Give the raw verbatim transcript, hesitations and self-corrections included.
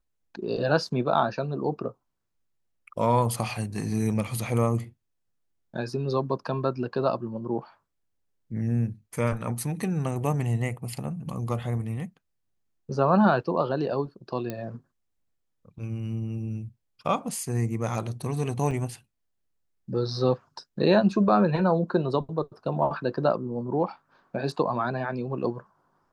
رسمي بقى عشان الأوبرا. اه صح، دي دي ملحوظة حلوة أوي. عايزين نظبط كام بدلة كده قبل ما نروح. امم فعلا، أو بس ممكن ناخدها من هناك مثلا، نأجر حاجة من هناك. زمانها هتبقى غالية قوي في إيطاليا يعني. امم اه بس يبقى على الطراز الإيطالي مثلا. بالظبط، هي نشوف بقى من هنا، وممكن نظبط كام واحدة كده قبل ما نروح، بحيث تبقى معانا يعني يوم الأوبرا.